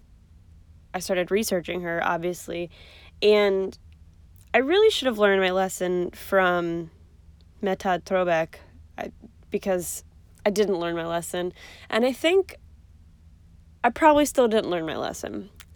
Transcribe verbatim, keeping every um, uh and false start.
I started researching her, obviously, and I really should have learned my lesson from Mette Trobeck, I, because I didn't learn my lesson, and I think I probably still didn't learn my lesson.